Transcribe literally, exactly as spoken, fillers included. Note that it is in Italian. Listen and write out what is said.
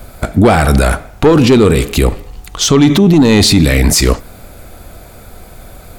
Guarda, porge l'orecchio. Solitudine e silenzio.